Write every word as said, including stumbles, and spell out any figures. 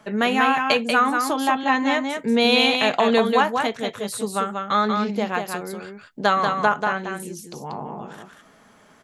meilleur, meilleur exemple, exemple sur la planète, planète mais euh, on, on le voit, voit très, très, très souvent, très souvent en, en littérature, littérature dans, dans, dans, dans, dans les histoires. histoires.